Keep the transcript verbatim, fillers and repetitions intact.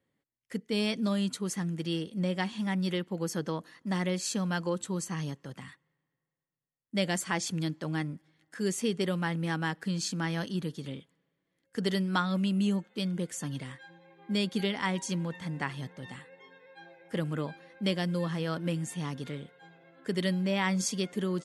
그때에 너희 조상들이 내가 행한 일을 보고서도 나를 시험하고 조사하였도다. 내가 사십 년 동안 그 세대로 말미암아 근심하여 이르기를 그들은 마음이 미혹된 백성이라 내 길을 알지 못한다 하였도다. 그러므로 내가 노하여 맹세하기를 그들은 내 안식에 들어오지